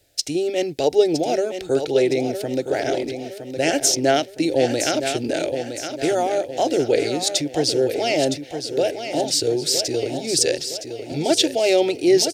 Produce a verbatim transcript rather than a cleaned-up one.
Steam and bubbling water and percolating water from the ground. From the That's ground. not the That's only option, though. The only option. There are there other ways are to preserve land, to preserve but land, also still use it. Still use Much it. of Wyoming is